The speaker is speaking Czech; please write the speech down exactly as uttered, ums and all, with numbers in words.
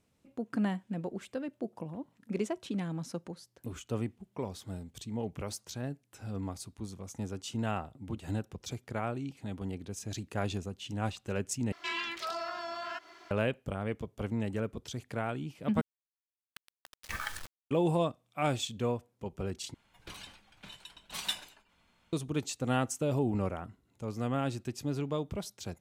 Pukne, nebo už to vypuklo? Kdy začíná masopust? Už to vypuklo, jsme přímo uprostřed. Masopust vlastně začíná buď hned po Třech králích, nebo někde se říká, že začíná štelecí neděle, právě po první neděle po Třech králích a mm-hmm. pak dlouho až do popeleční. To bude čtrnáctého února. To znamená, že teď jsme zhruba uprostřed.